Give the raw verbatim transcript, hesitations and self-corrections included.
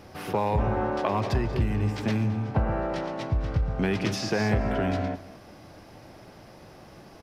Fall, I'll take anything, make it saccharine.